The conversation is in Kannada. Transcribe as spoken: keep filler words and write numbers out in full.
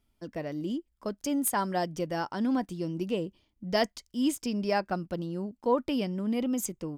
ನಾಲ್ಕರಲ್ಲಿ ಕೊಚ್ಚಿನ್ ಸಾಮ್ರಾಜ್ಯದ ಅನುಮತಿಯೊಂದಿಗೆ ಡಚ್ ಈಸ್ಟ್ ಇಂಡಿಯಾ ಕಂಪನಿಯು ಕೋಟೆಯನ್ನು ನಿರ್ಮಿಸಿತು.